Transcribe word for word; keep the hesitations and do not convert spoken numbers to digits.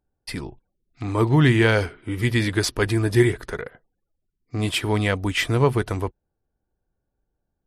сил. «Могу ли я видеть господина директора?» Ничего необычного в этом вопросе